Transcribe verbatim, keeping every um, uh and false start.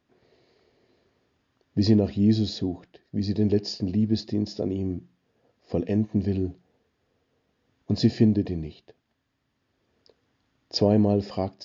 wie sie nach Jesus sucht, wie sie den letzten Liebesdienst an ihm vollenden will und sie findet ihn nicht. Zweimal fragt